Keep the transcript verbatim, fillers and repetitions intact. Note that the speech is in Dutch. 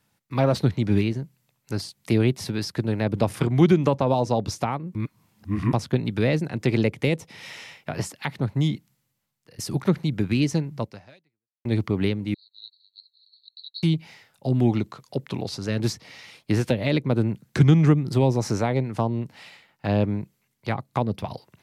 Maar dat is nog niet bewezen. Dus theoretische wiskundigen hebben dat vermoeden dat dat wel zal bestaan. Mm-hmm. Maar ze kunnen het niet bewijzen. En tegelijkertijd ja, is het echt nog niet, is ook nog niet bewezen dat de huidige problemen die onmogelijk op te lossen zijn. Dus je zit er eigenlijk met een conundrum, zoals dat ze zeggen, van um, ja, kan het wel.